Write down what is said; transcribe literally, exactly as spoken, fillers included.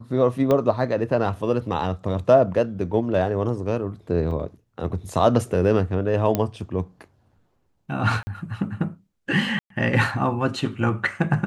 في في برضه حاجه قريتها انا فضلت مع، انا افتكرتها بجد جمله يعني وانا صغير، قلت هو انا كنت ساعات بستخدمها كمان، ايه هاو ماتش كلوك. آه. هاو ماتش كلوك.